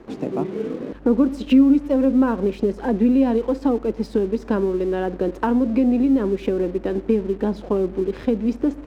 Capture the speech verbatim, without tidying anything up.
ხდება. როგორც ჟიურის წევრებმა აღნიშნეს, ადვილი არ იყო საუკეთესოების გამოვლენა, რადგან წარმოდგენილი ნამუშევრებიდან ბევრი განსხვავებული ხედვის და